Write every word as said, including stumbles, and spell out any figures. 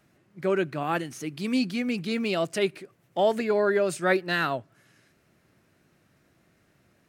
go to God and say, gimme, gimme, gimme, I'll take all the Oreos right now.